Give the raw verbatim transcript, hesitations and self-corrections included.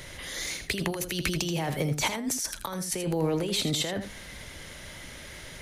People with B P D have intense, unstable relationship.